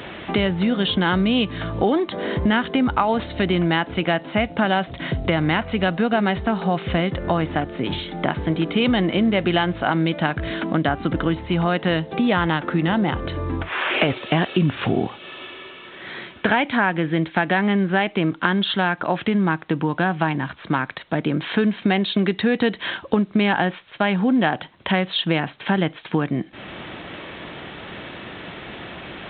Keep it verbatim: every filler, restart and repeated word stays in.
der syrischen Armee und nach dem Aus für den Merziger Zeltpalast. Der Merziger Bürgermeister Hoffeld äußert sich. Das sind die Themen in der Bilanz am Mittag. Und dazu begrüßt sie heute Diana Kühner-Merth. S R Info. Drei Tage sind vergangen seit dem Anschlag auf den Magdeburger Weihnachtsmarkt, bei dem fünf Menschen getötet und mehr als zweihundert teils schwerst verletzt wurden.